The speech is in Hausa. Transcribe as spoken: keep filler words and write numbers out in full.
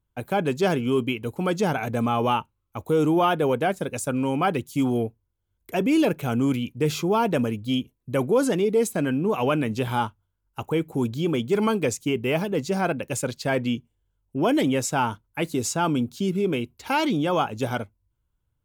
a ka da jihar Yobe da kuma jihar Adamawa akwai ruwa da wadatar ƙasar noma da kiwo. Ƙabilar Kanuri da Shuwa da Margi da Goza ne dai sanannu a wannan jiha. Akwai kogi mai girman gaske da ya haɗa jihar da ƙasar Chadi. Wannan ya sa ake samun kifi mai tarin yawa a jihar.